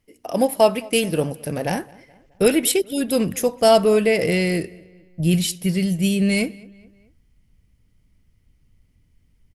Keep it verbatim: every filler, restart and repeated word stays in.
Ama fabrik değildir o muhtemelen. Öyle bir şey duydum. Çok daha böyle e, geliştirildiğini.